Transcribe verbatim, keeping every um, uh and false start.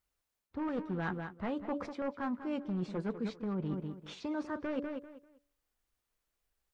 当駅は大国町管区駅に所属しており、岸の里駅